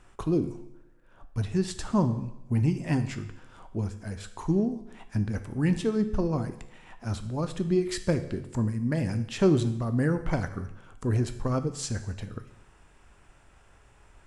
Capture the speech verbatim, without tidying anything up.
clue. But his tone when he answered was as cool and deferentially polite as was to be expected from a man chosen by Mayor Packard for his private secretary.